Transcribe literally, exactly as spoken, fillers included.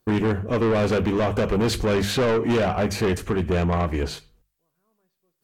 reader. Otherwise, I'd be locked up in this place. So, yeah, I'd say it's pretty damn obvious.